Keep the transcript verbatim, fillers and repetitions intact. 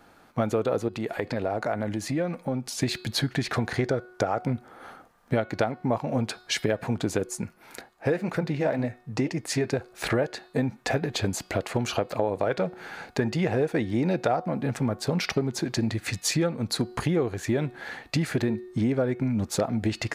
Man sollte also die eigene Lage analysieren und sich bezüglich konkreter Daten ja, Gedanken machen und Schwerpunkte setzen. Helfen könnte hier eine dedizierte Threat Intelligence Plattform, schreibt Auer weiter, denn die helfe, jene Daten- und Informationsströme zu identifizieren und zu priorisieren, die für den jeweiligen Nutzer am wichtigsten